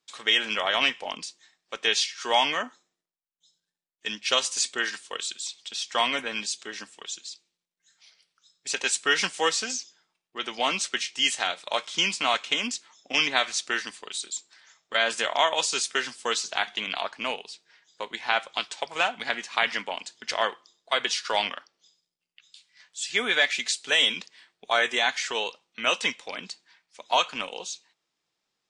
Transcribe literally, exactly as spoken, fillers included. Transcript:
covalent in their ionic bonds, but they're stronger than just dispersion forces. Just stronger than dispersion forces. We said dispersion forces were the ones which these have. Alkenes and alkanes only have dispersion forces, whereas there are also dispersion forces acting in alkanols. But we have, on top of that, we have these hydrogen bonds, which are quite a bit stronger. So here we've actually explained why the actual melting point for alkanols